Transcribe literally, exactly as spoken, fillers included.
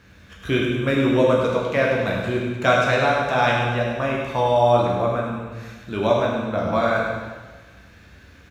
คือไม่รู้ว่ามันจะต้องแก้ตรงไหนคือการใช้ร่างกายมันยังไม่พอหรือว่ามันหรือว่ามันแบบว่า